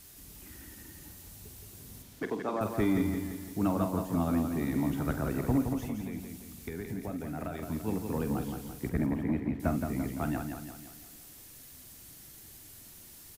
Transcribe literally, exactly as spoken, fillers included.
Me contaba hace una hora aproximadamente, Montserrat Caballé, ¿cómo es posible que de vez en cuando en la radio, con todos los problemas que tenemos en este instante en España,